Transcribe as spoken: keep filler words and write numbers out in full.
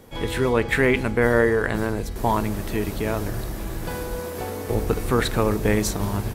It's really creating a barrier and then it's bonding the two together. We'll put the first coat of base on.